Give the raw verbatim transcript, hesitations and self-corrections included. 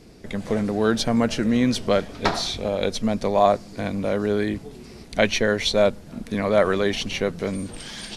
I can put into words how much it means, but it's uh, it's meant a lot, and I really I cherish that you know that relationship, and